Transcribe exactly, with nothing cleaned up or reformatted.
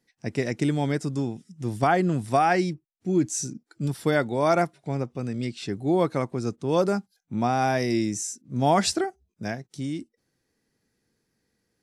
Aquele momento do, do vai, não vai, putz, não foi agora, por conta da pandemia que chegou, aquela coisa toda, mas mostra, né, que